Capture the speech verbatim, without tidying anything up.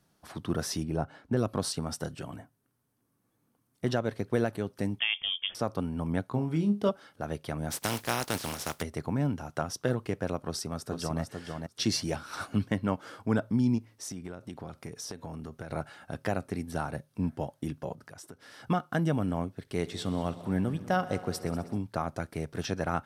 futura sigla della prossima stagione. E già perché quella che ho tentato non mi ha convinto, la vecchia mi ha stancato, insomma sapete com'è andata. Spero che per la prossima stagione, prossima stagione ci sia almeno una mini sigla di qualche secondo per eh, caratterizzare un po' il podcast. Ma andiamo a noi, perché ci sono alcune novità e questa è una puntata che precederà